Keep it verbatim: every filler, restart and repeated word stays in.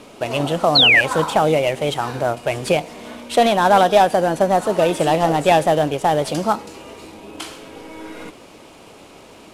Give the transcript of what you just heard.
稳定之后呢，每一次跳跃也是非常的稳健，顺利拿到了第二赛段参赛资格。一起来看看第二赛段比赛的情况。